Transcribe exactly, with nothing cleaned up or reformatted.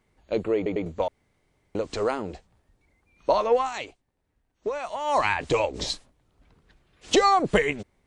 agreed Bob. He looked around. By the way, where are our dogs? Jumping!